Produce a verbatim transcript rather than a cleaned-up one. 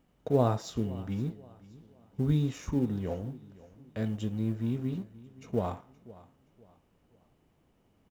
Kwa Soon Bee, Wee Shoo Leong, and Genevieve Chua.